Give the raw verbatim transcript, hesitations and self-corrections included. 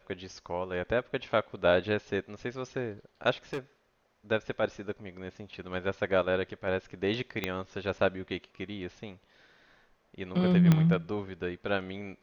época de escola e até época de faculdade é ser, não sei se você, acho que você deve ser parecida comigo nesse sentido, mas essa galera que parece que desde criança já sabia o que que queria, assim, e nunca teve muita Uhum. dúvida, e pra mim